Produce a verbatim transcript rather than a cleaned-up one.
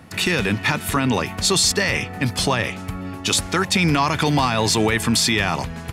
kid and pet friendly, so stay and play. Just thirteen nautical miles away from Seattle.